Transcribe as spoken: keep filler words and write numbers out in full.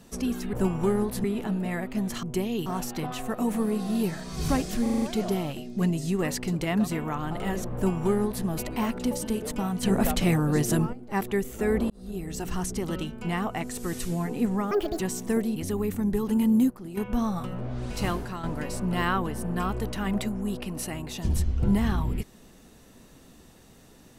The world's three Americans day hostage for over a year, right through today, when the U S condemns Iran as the world's most active state sponsor of terrorism. After thirty years of hostility, now experts warn Iran could be just thirty years away from building a nuclear bomb. Tell Congress now is not the time to weaken sanctions. Now